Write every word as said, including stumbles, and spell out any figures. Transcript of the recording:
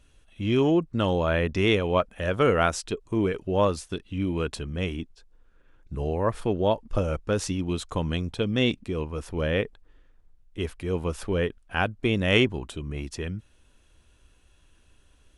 You'd no idea whatever as to who it was that you were to meet, nor for what purpose he was coming to meet Gilverthwaite, if Gilverthwaite had been able to meet him.